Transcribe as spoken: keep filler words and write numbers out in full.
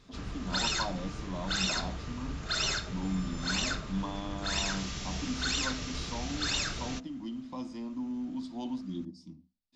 No final aparece lá um Batman no meio, mas a princípio eu acho que só um, só um pinguim fazendo os rolos dele, assim.